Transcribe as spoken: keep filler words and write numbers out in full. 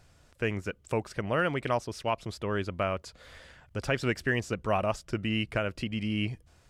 things that folks can learn. And we can also swap some stories about the types of experiences that brought us to be kind of T D D